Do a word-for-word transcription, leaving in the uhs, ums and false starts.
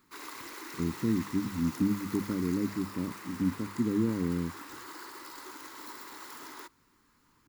Et ça, ils ne n'hésitez pas à aller liker ça. Ils ont sorti d'ailleurs... Euh,